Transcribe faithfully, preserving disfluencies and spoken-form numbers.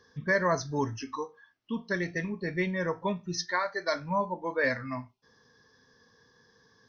Nell'impero asburgico tutte le tenute vennero confiscate dal nuovo governo.